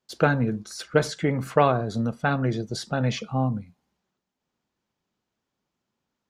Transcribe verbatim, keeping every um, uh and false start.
Spaniards rescuing friars and the families of the Spanish army.